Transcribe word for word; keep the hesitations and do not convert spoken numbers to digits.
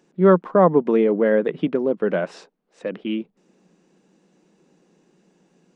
"You are probably aware that he delivered us," said he.